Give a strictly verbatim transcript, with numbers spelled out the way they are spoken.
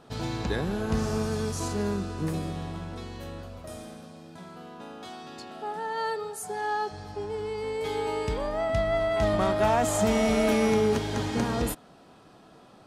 dancing through. Makasih.